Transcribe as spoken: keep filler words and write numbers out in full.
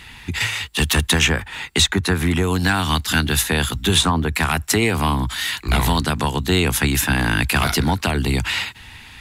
Est-ce que tu as vu Léonard en train de faire deux ans de karaté avant, avant d'aborder, enfin il fait un karaté ah. mental d'ailleurs.